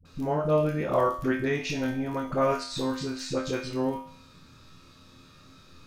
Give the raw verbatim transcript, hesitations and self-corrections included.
Mortality or predation on human-caused sources such as drought.